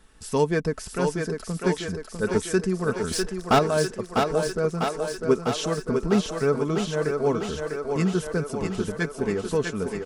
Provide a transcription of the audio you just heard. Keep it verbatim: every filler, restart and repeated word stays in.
Soviet Express is its conviction that the city workers, allies of the post-peasants, will assure complete revolutionary order, indispensable to the victory of socialism.